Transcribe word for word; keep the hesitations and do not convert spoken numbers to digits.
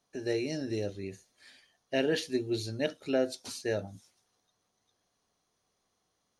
Dayen di rrif, arrac deg uzniq la ttqessiren.